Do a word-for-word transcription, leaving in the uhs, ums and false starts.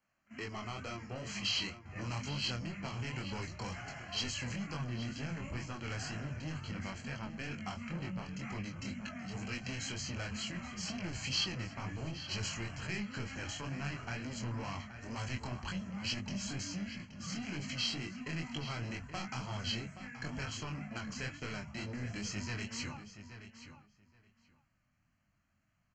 émanant d'un bon fichier. Nous n'avons jamais parlé de boycott. J'ai suivi dans les médias le président de la C E N I dire qu'il va faire appel à tous les partis politiques. Je voudrais dire ceci là-dessus. Si le fichier n'est pas bon, je souhaiterais que personne n'aille à l'isoloir. Vous m'avez compris? Je dis ceci. Si le fichier électoral n'est pas arrangé, que personne n'accepte la tenue de ces élections.